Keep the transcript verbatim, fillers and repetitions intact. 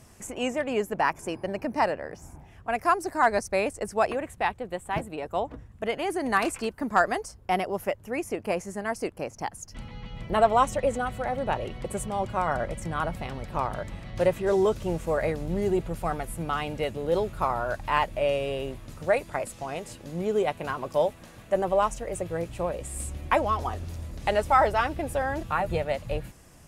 It's easier to use the back seat than the competitors. When it comes to cargo space, it's what you would expect of this size vehicle, but it is a nice deep compartment and it will fit three suitcases in our suitcase test. Now the Veloster is not for everybody. It's a small car, it's not a family car. But if you're looking for a really performance-minded little car at a great price point, really economical, then the Veloster is a great choice. I want one. And as far as I'm concerned, I give it a